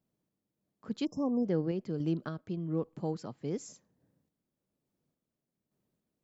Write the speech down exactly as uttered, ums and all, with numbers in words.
Could you tell me the way to Lim Ah Pin Road Post Office?